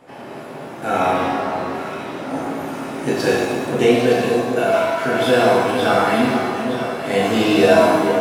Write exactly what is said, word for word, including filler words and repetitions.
Um, it's a David uh, Purcell design, and he uh,